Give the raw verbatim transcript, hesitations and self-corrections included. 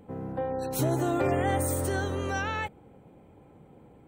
for the rest of